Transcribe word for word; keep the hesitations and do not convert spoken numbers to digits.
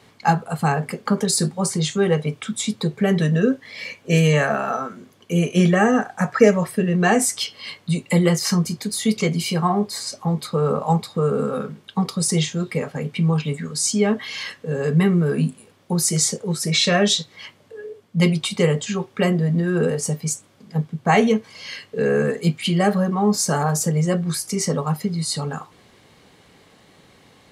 enfin, quand elle se brosse les cheveux, elle avait tout de suite plein de nœuds. Et, euh, et, et là, après avoir fait le masque, du, elle a senti tout de suite la différence entre, entre, entre ses cheveux. Enfin, et puis moi, je l'ai vu aussi, hein, euh, même au, au séchage. D'habitude, elle a toujours plein de nœuds, ça fait un peu paille. Euh, et puis là, vraiment, ça, ça les a boostés, ça leur a fait du surlard.